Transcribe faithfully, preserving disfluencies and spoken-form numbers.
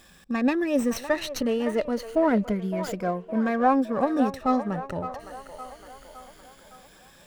My memory is as fresh today as it was four and thirty years ago, when my wrongs were only a twelve-month-old.